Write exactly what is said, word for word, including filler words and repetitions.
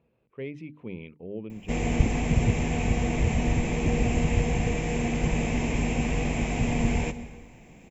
Crazy Queen, old and gentle.